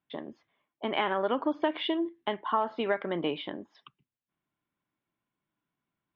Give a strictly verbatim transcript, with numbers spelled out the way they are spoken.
an analytical section, and policy recommendations.